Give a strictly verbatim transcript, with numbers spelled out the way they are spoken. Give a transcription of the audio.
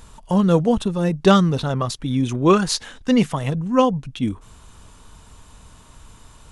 Honour, what have I done that I must be used worse than if I had robbed you?"